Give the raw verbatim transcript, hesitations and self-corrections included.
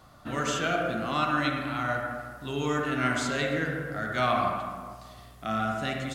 Worship and honoring our Lord and our Savior, our God. Uh, thank you